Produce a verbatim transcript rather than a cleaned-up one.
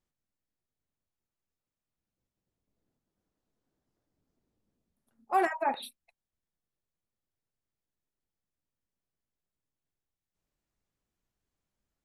Oh la vache!